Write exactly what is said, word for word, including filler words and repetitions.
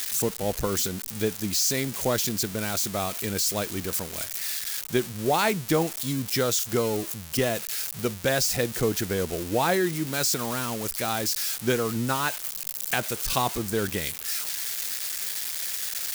football person that the same questions have been asked about in a slightly different way. That why don't you just go get the best head coach available? Why are you messing around with guys that are not at the top of their game?